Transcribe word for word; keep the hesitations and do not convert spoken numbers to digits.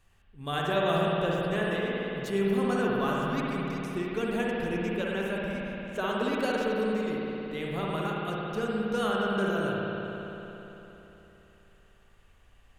माझ्या वाहन तज्ज्ञाने जेव्हा मला वाजवी किंमतीत सेकंड हँड खरेदी करण्यासाठी चांगली कार शोधून दिली, तेव्हा मला अत्यंत आनंद झाला.